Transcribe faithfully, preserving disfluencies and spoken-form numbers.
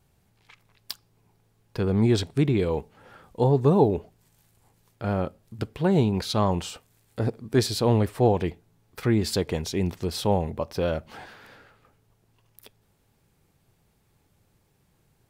to the music video, although uh, the playing sounds, uh, this is only forty-three seconds into the song, but uh,